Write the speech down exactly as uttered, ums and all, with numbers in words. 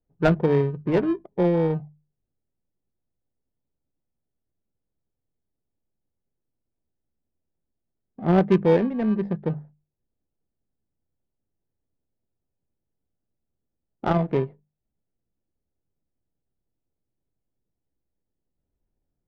¿Blanco de piel o...? Ah, tipo Eminem, dices tú. Ah, ok.